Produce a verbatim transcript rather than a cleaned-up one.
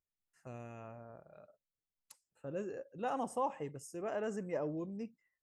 ف فلازم، لا انا صاحي بس بقى لازم يقومني